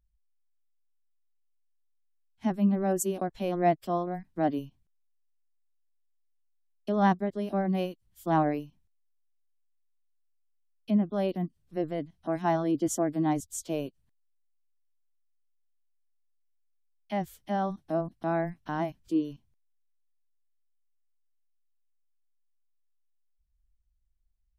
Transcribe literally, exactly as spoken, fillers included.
Having a rosy or pale red color, ruddy. Elaborately ornate, flowery. In a blatant, vivid, or highly disorganized state. F L O R I D.